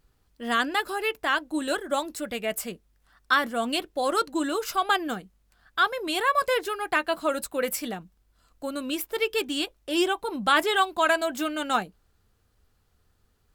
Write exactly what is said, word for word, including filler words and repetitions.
রান্নাঘরের তাকগুলোর রং চটে গেছে, আর রঙের পরতগুলোও সমান নয়। আমি মেরামতের জন্য টাকা খরচ করেছিলাম, কোনও মিস্ত্রিকে দিয়ে এইরকম বাজে রং করানোর জন্য নয়!